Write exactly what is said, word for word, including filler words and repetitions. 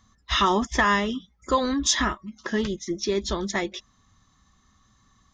豪宅、工厂可以直接种在田